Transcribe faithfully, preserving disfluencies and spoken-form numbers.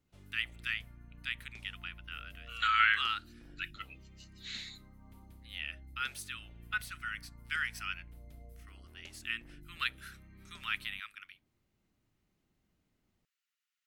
They they they couldn't get away with that, I don't think. No, but they couldn't. Yeah, I'm still I'm still very very excited for all of these. And who am I who am I kidding? I'm gonna be